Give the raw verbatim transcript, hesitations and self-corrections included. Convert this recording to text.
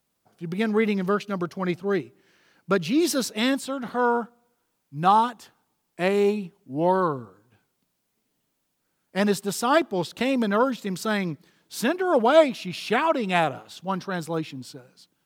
If you begin reading in verse number twenty-three. But Jesus answered her not a word. And his disciples came and urged him, saying, send her away, she's shouting at us, one translation says.